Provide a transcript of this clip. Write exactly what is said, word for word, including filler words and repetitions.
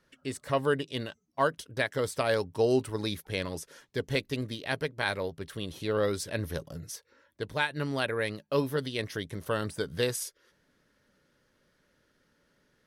is covered in Art Deco-style gold relief panels depicting the epic battle between heroes and villains. The platinum lettering over the entry confirms that this